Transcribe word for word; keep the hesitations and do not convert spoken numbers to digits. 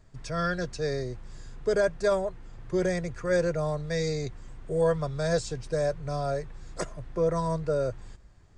eternity. But I don't put any credit on me or my message that night, but on the